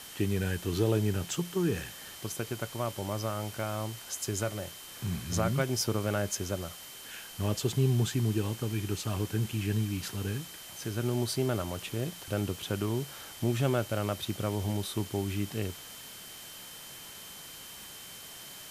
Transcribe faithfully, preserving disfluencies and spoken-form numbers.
Těnina, je to zelenina, co to je? V podstatě taková pomazánka z cizrny. Mm-hmm. Základní surovina je cizrna. No a co s ním musím udělat, abych dosáhl ten kýžený výsledek? Cizrnu musíme namočit den dopředu. Můžeme teda na přípravu humusu použít i